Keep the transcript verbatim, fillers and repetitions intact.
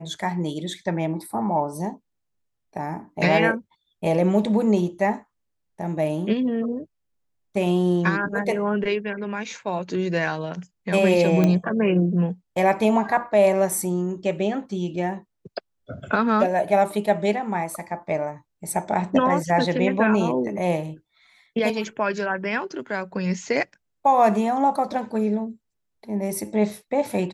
dos Carneiros, que também é muito famosa, tá? Ela É? é, ela é muito bonita também. Uhum. Tem Ah, muita, eu andei vendo mais fotos dela. Realmente é é, bonita mesmo. ela tem uma capela, assim, que é bem antiga, que Aham. ela, que ela fica à beira-mar, essa capela. Essa parte da Nossa, paisagem é que bem bonita. legal. É. E a Tem, gente pode ir lá dentro para conhecer? pode, é um local tranquilo, entendeu? Esse pre- perfeito